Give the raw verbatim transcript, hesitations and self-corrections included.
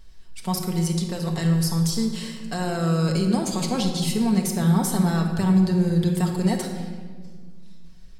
Je pense que les équipes, elles, ont, elles l'ont senti. Euh, et non, franchement, j'ai kiffé mon expérience. Ça m'a permis de me, de me faire connaître.